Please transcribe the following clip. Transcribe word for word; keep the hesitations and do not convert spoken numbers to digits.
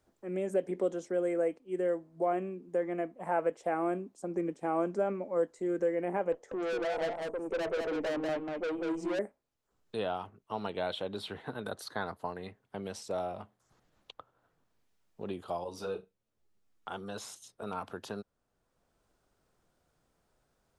It means that people just really like either one, they're going to have a challenge, something to challenge them, or two, they're going to have a tool that helps them get everything done like way easier. Yeah. Oh my gosh. I just, that's kind of funny. I miss, uh, what do you call it? I missed an opportunity.